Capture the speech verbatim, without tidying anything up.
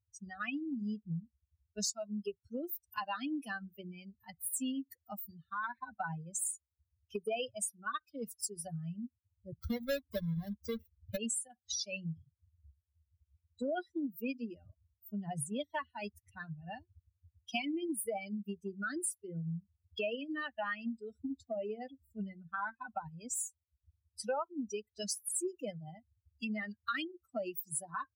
Nein Jiden, was haben geprüft Areingaben a Zieg auf den Har Habayis, kedei es makrif zu sein, recovered the montiv Pesach Sheni. Durch ein Video von einer Sicherheitskamera kann man sehen, wie die Mannsbilden gehen rein durch ein Teuer von dem Har Habayis, tragen dich das Ziegele in einen Einkaufssack